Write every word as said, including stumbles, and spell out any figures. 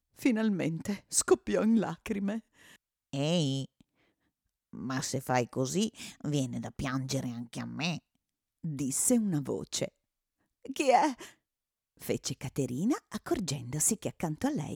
Finalmente scoppiò in lacrime. Ehi, ma se fai così viene da piangere anche a me, disse una voce. Chi è? Fece Caterina, accorgendosi che accanto a lei